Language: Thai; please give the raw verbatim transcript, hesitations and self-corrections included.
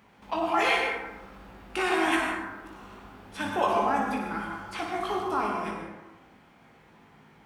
โอ๊ยแกฉันปวดเขามากจริงนะฉันไม่เข้าใจเลย